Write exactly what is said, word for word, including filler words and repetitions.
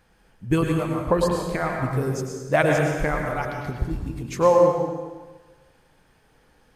building up my personal account because that is an account that I can completely control.